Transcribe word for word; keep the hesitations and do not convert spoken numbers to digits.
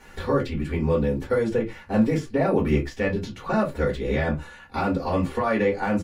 thirty between Monday and Thursday, and this now will be extended to twelve thirty a m and on Friday and